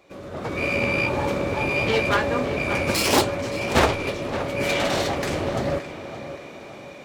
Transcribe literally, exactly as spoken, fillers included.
E vado